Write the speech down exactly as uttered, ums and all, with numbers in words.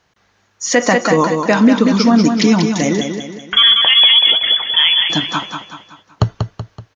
Cet accord permet de rejoindre les clientèles.